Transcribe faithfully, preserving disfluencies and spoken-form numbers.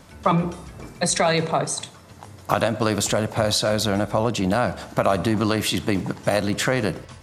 From Australia Post. I don't believe Australia Post owes her an apology, no. But I do believe she's been badly treated.